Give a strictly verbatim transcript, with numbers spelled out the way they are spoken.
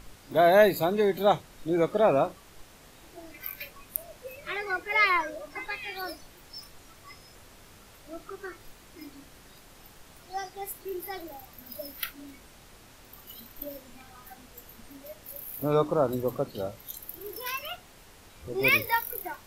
సంజయ్ ఇటురా, నీది ఒక్కరాదా? నీది ఒక్కరా, నీది ఒక్కచ్చురా.